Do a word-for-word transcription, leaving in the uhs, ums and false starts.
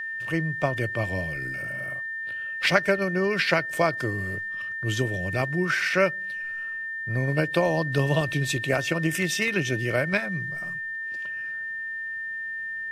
Exprime par des paroles. Chacun de nous, chaque fois que nous ouvrons la bouche, nous nous mettons devant une situation difficile, je dirais même.